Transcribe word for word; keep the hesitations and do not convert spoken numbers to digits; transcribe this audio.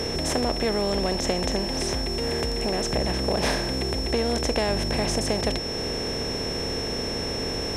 Sum up your role in one sentence. I think that's quite a difficult one. Be able to give person-centred